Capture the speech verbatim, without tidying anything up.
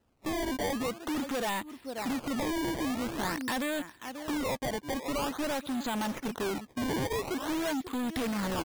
targetफोरा बेसेबां गोसा आरो अपारेटरफोरा सरासनस्रा मानसिफोरखौ फोथायनो हाला